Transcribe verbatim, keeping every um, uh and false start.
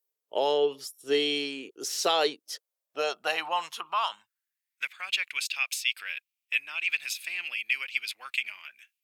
of the site that they want to bomb. The project was top secret, and not even his family knew what he was working on.